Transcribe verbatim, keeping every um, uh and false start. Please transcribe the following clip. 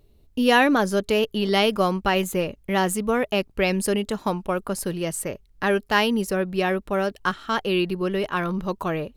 ইয়াৰ মাজতে ইলাই গম পায় যে ৰাজীৱৰ এক প্ৰেমজনিত সম্পৰ্ক চলি আছে আৰু তাই নিজৰ বিয়াৰ ওপৰত আশা এৰি দিবলৈ আৰম্ভ কৰে।